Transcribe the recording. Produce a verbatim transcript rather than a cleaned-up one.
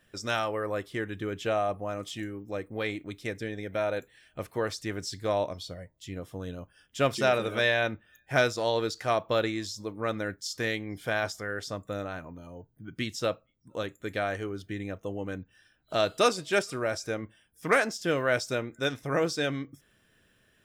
Because now we're like here to do a job. Why don't you like wait? We can't do anything about it. Of course, Steven Seagal, I'm sorry, Gino Felino, jumps Gino out of the Felino. van, has all of his cop buddies run their sting faster or something. I don't know. Beats up like the guy who was beating up the woman. Uh, doesn't just arrest him, threatens to arrest him, then throws him